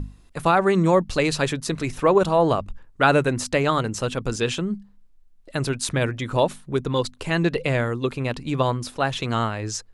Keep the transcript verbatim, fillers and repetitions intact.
If I were in your place, I should simply throw it all up, rather than stay on in such a position," answered Smerdukov with the most candid air, looking at Ivan's flashing eyes.